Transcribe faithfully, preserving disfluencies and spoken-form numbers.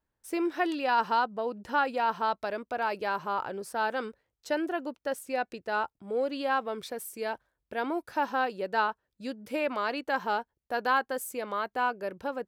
सिंहल्याः बौद्धायाः परम्परायाः अनुसारं, चन्द्रगुप्तस्य पिता मोरिया वंशस्य प्रमुखः यदा युद्धे मारितः तदा तस्य माता गर्भवती